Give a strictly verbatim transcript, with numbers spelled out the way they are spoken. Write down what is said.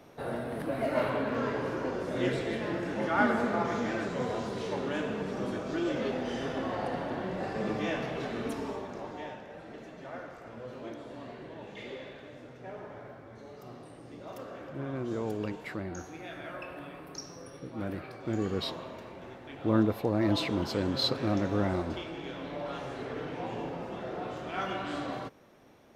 And the old link trainer. Many, many of us learn to fly instruments in sitting on the ground.